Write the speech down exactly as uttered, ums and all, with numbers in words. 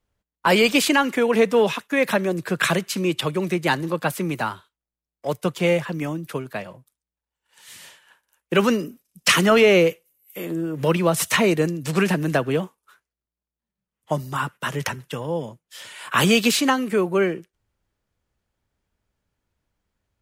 아이에게 신앙교육을 해도 학교에 가면 그 가르침이 적용되지 않는 것 같습니다. 어떻게 하면 좋을까요? 여러분, 자녀의 머리와 스타일은 누구를 닮는다고요? 엄마, 아빠를 닮죠. 아이에게 신앙교육을